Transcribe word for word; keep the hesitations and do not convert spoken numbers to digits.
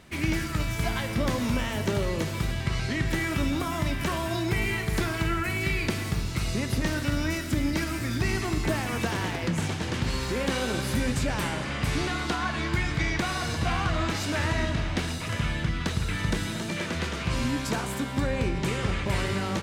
Just a break.